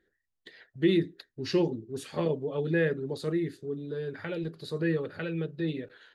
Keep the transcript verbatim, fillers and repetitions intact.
بيت وشغل وصحاب واولاد ومصاريف والحاله الاقتصاديه والحاله الماديه